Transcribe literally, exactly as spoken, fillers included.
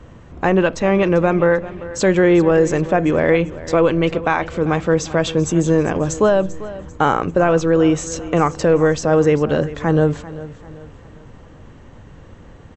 I ended up tearing it in November. Surgery was in February, so I wouldn't make it back for my first freshman season at West Lib. Um, but I was released in October, so I was able to kind of